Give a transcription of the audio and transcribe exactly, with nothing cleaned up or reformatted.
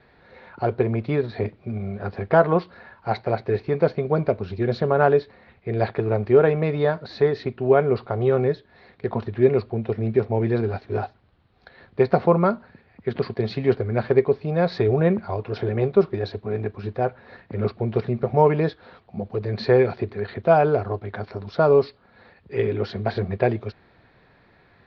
al permitirse mmm, acercarlos hasta las trescientas cincuenta posiciones semanales en las que durante hora y media se sitúan los camiones que constituyen los puntos limpios móviles de la ciudad. De esta forma, estos utensilios de menaje de cocina se unen a otros elementos que ya se pueden depositar en los puntos limpios móviles, como pueden ser aceite vegetal, la ropa y calzado usados, eh, los envases metálicos.